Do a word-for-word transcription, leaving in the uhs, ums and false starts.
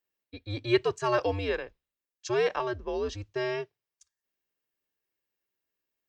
je to celé o miere. Čo je ale dôležité,